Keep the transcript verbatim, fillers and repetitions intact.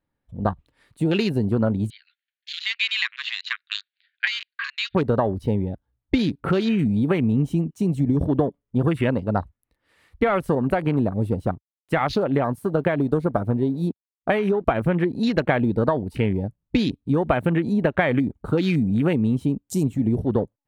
同的。举个例子你就能理解了。首先给你两个选项 ，A 肯定会得到五千元 ，B 可以与一位明星近距离互动，你会选哪个呢？第二次我们再给你两个选项，假设两次的概率都是百分之一 ，A 有百分之一的概率得到五千元 ，B 有百分之一的概率可以与一位明星近距离互动，